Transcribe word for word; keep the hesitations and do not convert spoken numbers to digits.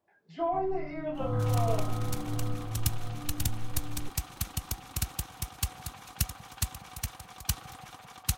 Join the ears of God.